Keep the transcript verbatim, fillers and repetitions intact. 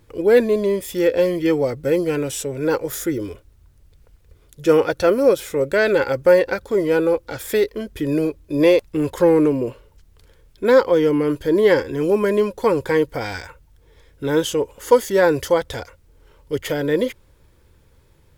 when Ninfia and Yewa Benyano so na ofrimo. John Atamils fro Ghana aban akonyano afe mpinu ne nkronomo. Na oyo mampania ne womanim kwankan paa. Nanso fofia ntwata. Ochwanani